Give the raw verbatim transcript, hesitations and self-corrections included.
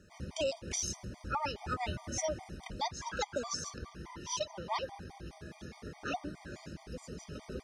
Alright, alright, so let's look at this. Should be right. Right? This is